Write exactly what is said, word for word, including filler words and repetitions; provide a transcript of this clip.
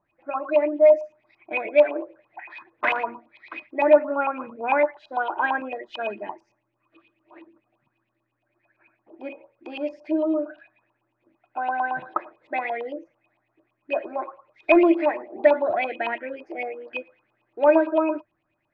program this, and then um none of them works, so I'm gonna show you guys. Th these two uh batteries get one any kind double A batteries, and you get one of them